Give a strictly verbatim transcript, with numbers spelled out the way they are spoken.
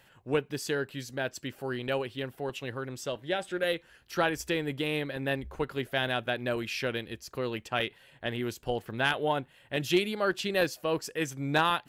with the Syracuse Mets. Before you know it, he unfortunately hurt himself yesterday, tried to stay in the game, and then quickly found out that no, he shouldn't. It's clearly tight, and he was pulled from that one. And J D Martinez, folks, is not